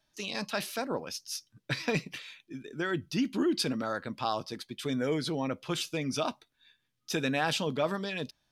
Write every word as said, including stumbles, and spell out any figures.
the anti-federalists. There are deep roots in American politics between those who want to push things up to the national government and